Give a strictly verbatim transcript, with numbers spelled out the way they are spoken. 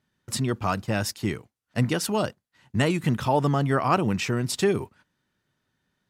It's in your podcast queue. And guess what? Now you can call them on your auto insurance too.